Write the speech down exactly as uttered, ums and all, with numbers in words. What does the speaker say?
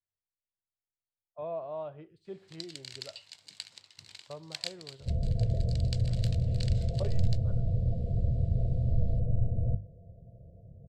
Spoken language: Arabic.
اه اه هي... سيلف هيلينج بقى. طب ما حلو ده. طيب